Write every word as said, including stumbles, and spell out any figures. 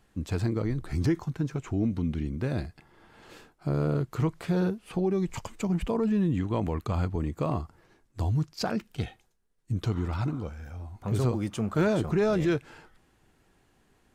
제 생각에는 굉장히 콘텐츠가 좋은 분들인데 에, 그렇게 소구력이 조금 조금씩 떨어지는 이유가 뭘까 해보니까 너무 짧게 인터뷰를 하는 거예요. 방송국이 좀 그렇죠. 네, 그래야 예. 이제